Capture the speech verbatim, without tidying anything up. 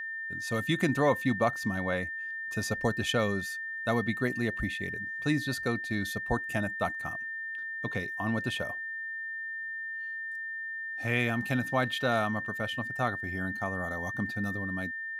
So if you can throw a few bucks my way to support the shows, that would be greatly appreciated. Please just go to support kenneth dot com. Okay, on with the show. Hey, I'm Kenneth Wajda. I'm a professional photographer here in Colorado. Welcome to another one of my